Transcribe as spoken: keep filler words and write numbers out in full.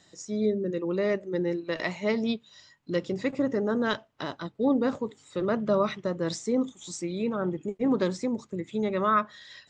من الولاد من الأهالي، لكن فكرة إن أنا أكون باخد في مادة واحدة درسين خصوصيين عند اتنين مدرسين مختلفين يا جماعة،